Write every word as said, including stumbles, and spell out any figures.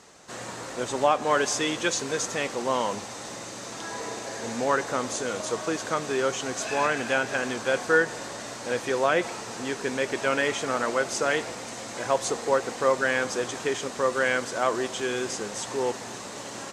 There's a lot more to see just in this tank alone, and more to come soon. So please come to the Ocean Exploring in downtown New Bedford, and if you like, you can make a donation on our website to help support the programs, educational programs, outreaches, and school